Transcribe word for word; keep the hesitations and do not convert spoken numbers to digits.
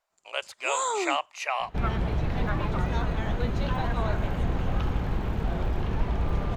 Let's go, chop, chop.